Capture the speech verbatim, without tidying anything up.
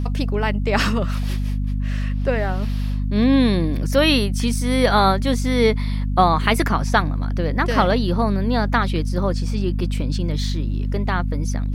屁股烂掉了。对啊，嗯，所以其实呃，就是呃，还是考上了嘛，对不对？那考了以后呢，念了大学之后，其实有一个全新的视野，跟大家分享。